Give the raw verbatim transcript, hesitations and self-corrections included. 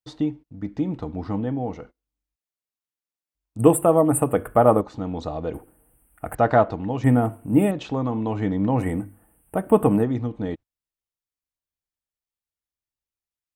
by týmto mužom nemôže. Dostávame sa tak k paradoxnému záveru. Ak takáto množina nie je členom množiny množín, tak potom nevyhnutne